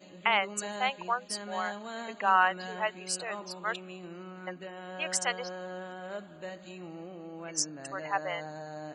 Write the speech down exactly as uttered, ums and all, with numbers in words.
and to thank once more the God who had bestowed his mercy, and he extended his toward heaven,